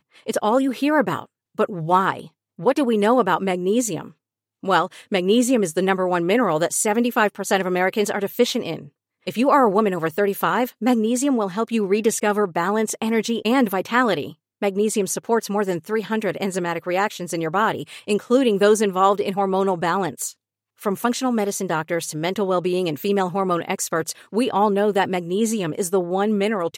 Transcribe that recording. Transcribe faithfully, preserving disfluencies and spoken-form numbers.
It's all you hear about. But why? What do we know about magnesium? Well, magnesium is the number one mineral that seventy-five percent of Americans are deficient in. If you are a woman over thirty-five, magnesium will help you rediscover balance, energy, and vitality. Magnesium supports more than three hundred enzymatic reactions in your body, including those involved in hormonal balance. From functional medicine doctors to mental well-being and female hormone experts, we all know that magnesium is the one mineral